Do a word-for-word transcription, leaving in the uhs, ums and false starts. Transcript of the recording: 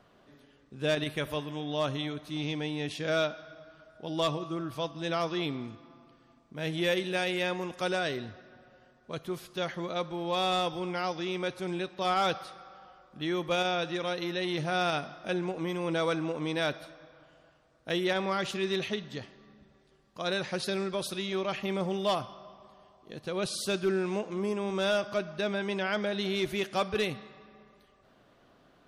ذلك فضل الله يؤتيه من يشاء والله ذو الفضل العظيم. ما هي إلا أيام قلائل وتفتح أبواب عظيمة للطاعات ليبادر إليها المؤمنون والمؤمنات. أيام عشر ذي الحجة، قال الحسن البصري رحمه الله: يتوسد المؤمن ما قدم من عمله في قبره